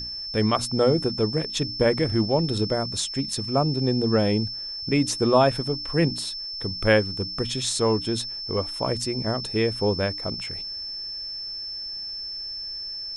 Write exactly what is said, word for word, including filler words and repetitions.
They must know that the wretched beggar who wanders about the streets of London in the rain leads the life of a prince compared with the British soldiers who are fighting out here for their country.